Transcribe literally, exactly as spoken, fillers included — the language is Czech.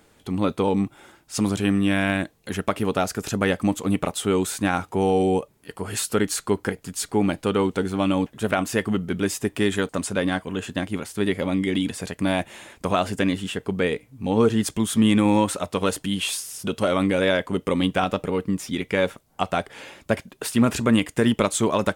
V tomhletom samozřejmě, že pak je otázka třeba, jak moc oni pracují s nějakou jako historicko-kritickou metodou takzvanou, že v rámci jakoby biblistiky, že tam se dají nějak odlišit nějaký vrstvy těch evangelií, kde se řekne, tohle asi ten Ježíš jakoby mohl říct plus minus a tohle spíš do toho evangelia jakoby promítá ta prvotní církev a tak. Tak s tímhle třeba některý pracují, ale tak